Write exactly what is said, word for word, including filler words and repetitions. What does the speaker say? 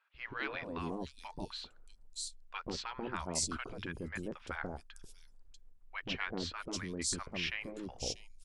He really loved books, but somehow he couldn't admit the fact, which had suddenly become shameful,